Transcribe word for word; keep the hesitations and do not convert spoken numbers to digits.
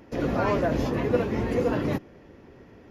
All that shit. You're gonna be, you're gonna be